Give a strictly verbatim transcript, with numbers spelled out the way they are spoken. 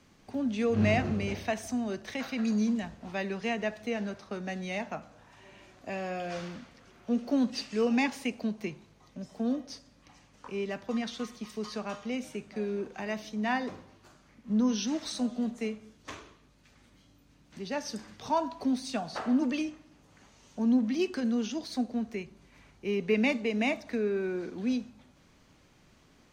Conte du Homer, mais façon euh, très féminine. On va le réadapter à notre manière. Euh, on compte. Le Homer, c'est compter. On compte. Et la première chose qu'il faut se rappeler, c'est qu'à la finale, nos jours sont comptés. Déjà, se prendre conscience. On oublie. On oublie que nos jours sont comptés. Et bémet, bémet, que oui,